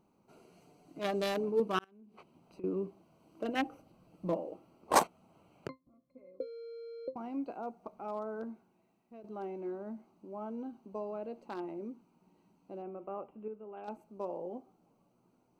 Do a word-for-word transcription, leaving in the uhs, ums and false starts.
and then move on to the next bow. Okay, climbed up our headliner one bow at a time, and I'm about to do the last bow.